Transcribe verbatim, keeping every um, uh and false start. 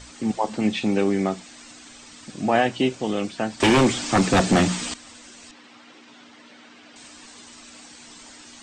matın içinde uyumak. Bayağı keyif alıyorum. Sen seviyor musun kamp yapmayı?